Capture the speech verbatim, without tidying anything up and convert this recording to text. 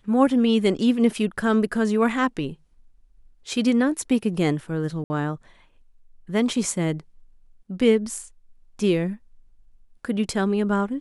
more to me than even if you'd come because you were happy." She did not speak again for a little while. Then she said, "Bibbs, dear, could you tell me about it?"